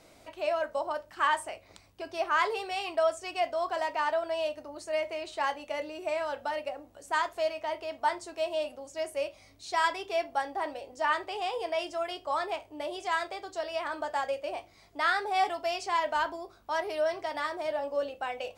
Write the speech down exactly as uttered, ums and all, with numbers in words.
और बहुत खास है क्योंकि हाल ही में इंडस्ट्री के दो कलाकारों ने एक दूसरे से शादी कर ली है और सात फेरे करके बन चुके हैं एक दूसरे से शादी के बंधन में। जानते हैं ये नई जोड़ी कौन है? नहीं जानते तो चलिए हम बता देते हैं। नाम है रुपेश आर बाबू और हीरोइन का नाम है रंगोली पांडे।